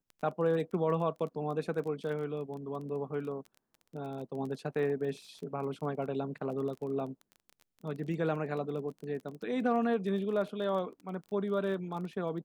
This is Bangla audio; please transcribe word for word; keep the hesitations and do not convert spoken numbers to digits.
তারপরে একটু বড় হওয়ার পর তোমাদের সাথে পরিচয় হইলো, বন্ধু বান্ধব হইলো। আহ, তোমাদের সাথে বেশ ভালো সময় কাটালাম, খেলাধুলা করলাম। ওই যে বিকালে আমরা খেলাধুলা করতে যেতাম, তো এই ধরনের জিনিসগুলো আসলে আহ, মানে পরিবারের মানুষের